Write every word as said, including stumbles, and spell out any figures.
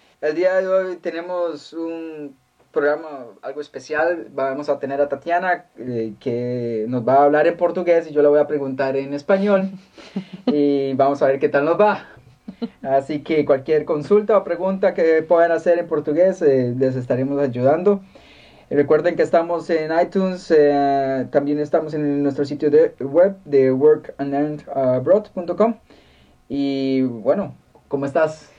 El día de hoy tenemos un programa algo especial. Vamos a tener a Tatiana eh, que nos va a hablar en portugués y yo le voy a preguntar en español y vamos a ver qué tal nos va. Así que cualquier consulta o pregunta que puedan hacer en portugués eh, les estaremos ayudando. Recuerden que estamos en iTunes, eh, también estamos en nuestro sitio de web de work and learn abroad punto com. Y bueno, ¿cómo estás?